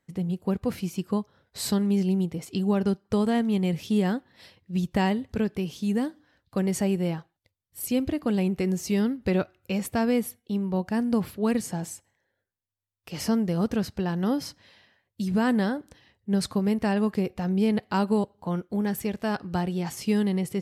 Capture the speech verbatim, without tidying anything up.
de mi cuerpo físico son mis límites y guardo toda mi energía vital protegida con esa idea. Siempre con la intención, pero esta vez invocando fuerzas que son de otros planos. Ivana nos comenta algo que también hago con una cierta variación en este